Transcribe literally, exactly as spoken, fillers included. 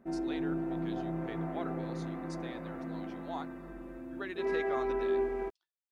later because you pay the water bill, so you can stay in there as long as you want. You're ready to take on the day.